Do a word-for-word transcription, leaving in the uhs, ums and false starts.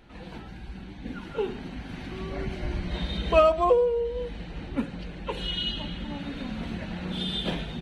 बाबू